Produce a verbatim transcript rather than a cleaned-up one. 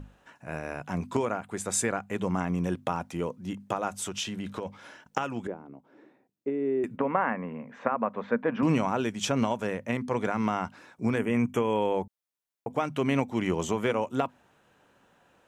eh, ancora questa sera e domani nel patio di Palazzo Civico a Lugano. E domani, sabato sette giugno alle diciannove, è in programma un evento quantomeno curioso, ovvero la